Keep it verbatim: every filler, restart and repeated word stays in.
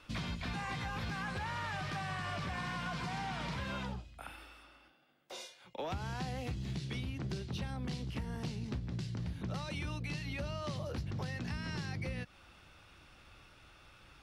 Why be the charming kind? Oh, you'll get yours when I get